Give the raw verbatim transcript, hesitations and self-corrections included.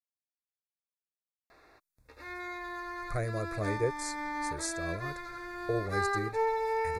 Pay my play debts, says Starlight. Always did, and